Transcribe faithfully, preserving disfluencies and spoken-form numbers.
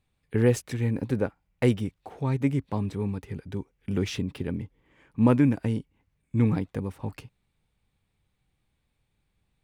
Restaurant ꯑꯗꯨꯗ ꯑꯩꯒꯤ ꯈ꯭ꯋꯥꯏꯗꯒꯤ ꯄꯥꯝꯖꯕ ꯃꯊꯦꯜ ꯑꯗꯨ ꯂꯣꯏꯁꯤꯟꯈꯤꯔꯝꯃꯤ, ꯃꯗꯨꯅ ꯑꯩ ꯅꯨꯡꯉꯥꯏꯇꯕ ꯐꯥꯎꯈꯤ꯫